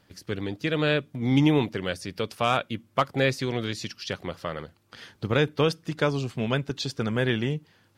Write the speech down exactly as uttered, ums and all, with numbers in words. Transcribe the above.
експериментираме минимум три месеца и то това и пак не е сигурно дали всичко щяхме да хванеме. Добре, т.е. ти казваш в момента, че сте намерили